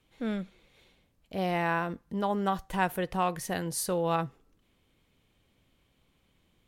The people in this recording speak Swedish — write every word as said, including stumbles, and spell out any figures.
Mm. Eh, någon natt här för ett tag sedan så